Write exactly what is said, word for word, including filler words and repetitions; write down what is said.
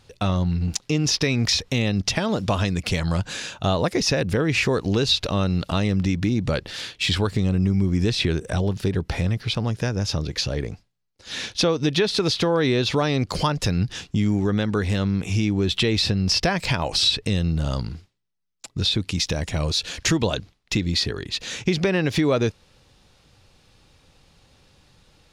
um, instincts and talent behind the camera. Uh, like I said, very short list on I M D B, but she's working on a new movie this year, Elevator Panic or something like that. That sounds exciting. So the gist of the story is Ryan Kwanten, you remember him, he was Jason Stackhouse in um, the Sookie Stackhouse True Blood T V series. He's been in a few other